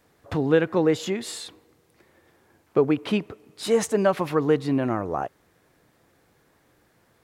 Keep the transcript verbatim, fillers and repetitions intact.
political issues, but we keep just enough of religion in our life.